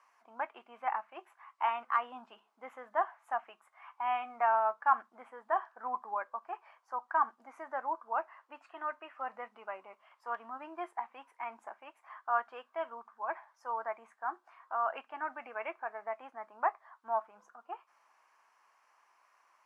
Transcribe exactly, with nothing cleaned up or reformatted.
but it is a affix, and ing, this is the suffix, and uh, come, this is the root word. Okay, so come, this is the root word which cannot be further divided. So removing this affix and suffix, uh, take the root word, so that is come, uh, it cannot be divided further, that is nothing but morphemes. Okay.